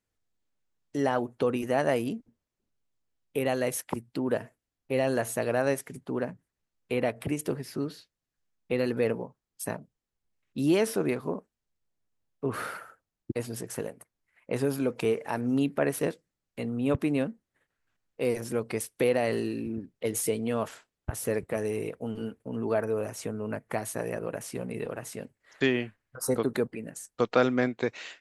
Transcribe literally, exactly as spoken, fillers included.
la autoridad ahí era la Escritura, era la Sagrada Escritura, era Cristo Jesús, era el Verbo. O sea, y eso, viejo, uf, eso es excelente. Eso es lo que, a mi parecer, en mi opinión, es lo que espera el, el Señor acerca de un, un lugar de oración, una casa de adoración y de oración. Sí, No sé, to- ¿tú qué opinas? totalmente.